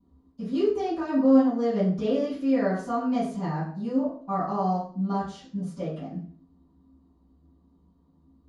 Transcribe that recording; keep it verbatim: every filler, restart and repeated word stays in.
If you think I'm going to live in daily fear of some mishap, you are all much mistaken.